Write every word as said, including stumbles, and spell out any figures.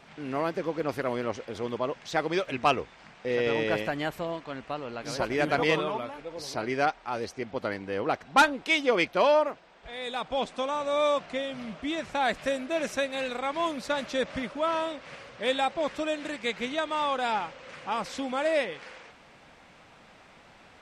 Normalmente Coque no cierra muy bien los, el segundo palo. Se ha comido el palo. Se pegó un castañazo con el palo en la cabeza. Salida también, salida a destiempo también de Oblak. Banquillo, Víctor. El apostolado que empieza a extenderse en el Ramón Sánchez Pizjuán. El apóstol Enrique que llama ahora a Soumaré